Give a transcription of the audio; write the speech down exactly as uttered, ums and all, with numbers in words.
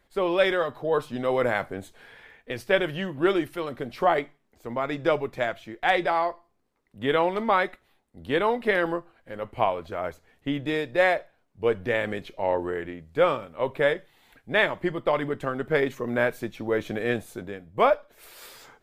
So later, of course, you know what happens. Instead of you really feeling contrite, somebody double taps you. Hey, dog, get on the mic, get on camera, and apologize. He did that, but damage already done, okay? Now, people thought he would turn the page from that situation, incident, but